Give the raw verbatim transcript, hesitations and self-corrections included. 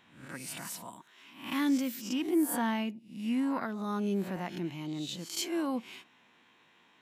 pretty stressful. And if deep inside you are longing for that companionship too,